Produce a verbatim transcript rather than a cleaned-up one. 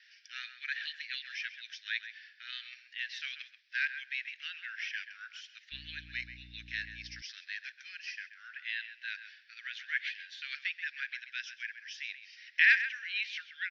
um, what a healthy eldership looks like. Um, and so the, that would be the under-shepherds. The following week we'll look at Easter Sunday, the Good Shepherd, and uh, the resurrection. And so I think that might be the best way to proceed. After Easter, we're going to